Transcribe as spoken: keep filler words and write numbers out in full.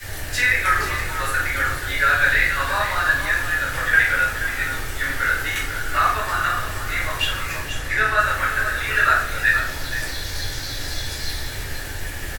ಸ್ಥಿರವಾದ ಮಟ್ಟದಲ್ಲಿ ಇಡಲಾಗುತ್ತದೆ.